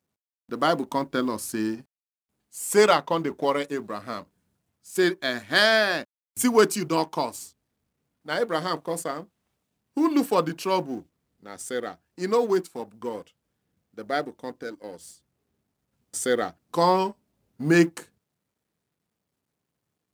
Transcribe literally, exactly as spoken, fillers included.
The Bible can't tell us, say, Sarah can't dey quarrel Abraham. Say, eh, see what you don't cause. Now Abraham cause him. Who look for the trouble? Now Sarah. You know, wait for God. The Bible can't tell us. Sarah can't make